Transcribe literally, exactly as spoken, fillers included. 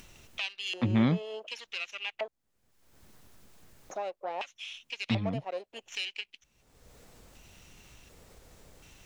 También uh-huh. que supiera hacer la adecuada, que sepa uh-huh. manejar el pixel, que el pixel